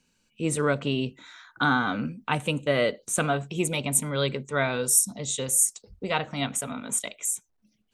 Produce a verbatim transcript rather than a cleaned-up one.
he's a rookie. Um, I think that some of, he's making some really good throws. It's just, we got to clean up some of the mistakes.